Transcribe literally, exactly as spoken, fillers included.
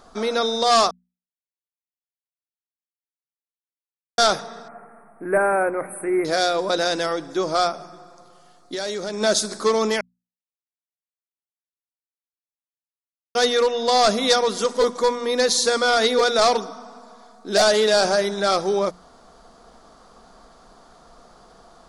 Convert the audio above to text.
من الله لا نحصيها ولا نعدها. يا أيها الناس اذكروا نعمة غير الله يرزقكم من السماء والأرض لا إله إلا هو